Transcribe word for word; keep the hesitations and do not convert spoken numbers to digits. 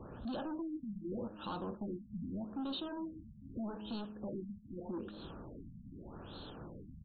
The other one is toggle condition, in which case it is mixed.